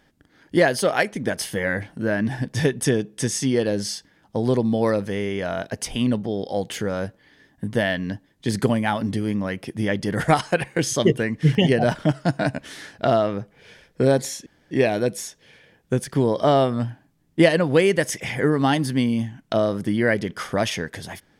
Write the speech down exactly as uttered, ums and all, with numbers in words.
Yeah, so I think that's fair then to to, to see it as a little more of a uh, attainable ultra than just going out and doing like the Iditarod or something. Yeah. You know, um, that's yeah, that's that's cool. Um, yeah, in a way, that's it reminds me of the year I did Crusher because I